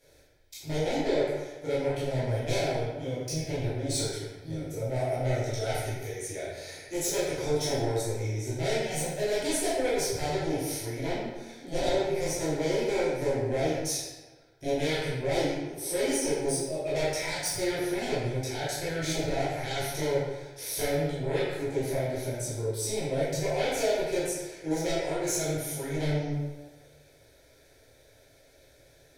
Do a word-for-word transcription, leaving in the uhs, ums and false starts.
And I think that, that I'm working on right now, you know, deep into research, you know, I'm not, I'm not at the drafting phase yet. It's about the culture wars of the eighties and nineties, and, and I guess that word is probably freedom, you know, because the way the, the right, the American right phrased it was about taxpayer freedom. You know, taxpayers should not have to fund work that they find offensive or obscene, right? To the arts advocates, it was about artists having freedom